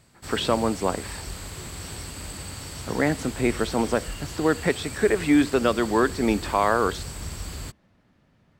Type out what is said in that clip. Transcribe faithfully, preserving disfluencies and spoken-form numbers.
for someone's life. A ransom paid for someone's life. That's the word pitch. They could have used another word to mean tar or